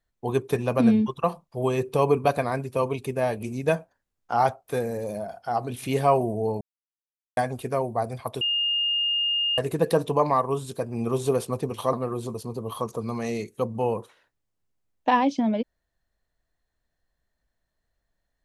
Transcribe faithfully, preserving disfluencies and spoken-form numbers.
وجبت اللبن امم. البودرة والتوابل بقى، كان عندي توابل كده جديدة. قعدت آه، أعمل فيها ويعني كده، وبعدين حطيت. بعد كده أكلته بقى مع الرز، كان رز بسمتي بالخلطة، من الرز بسمتي بالخلطة، إنما إيه جبار. لا عايشه، انا ماليش